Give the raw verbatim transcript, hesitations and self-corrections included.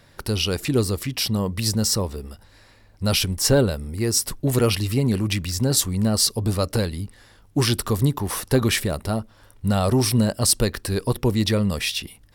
charakterze filozoficzno-biznesowym. Naszym celem jest uwrażliwienie ludzi biznesu i nas, obywateli, użytkowników tego świata, na różne aspekty odpowiedzialności.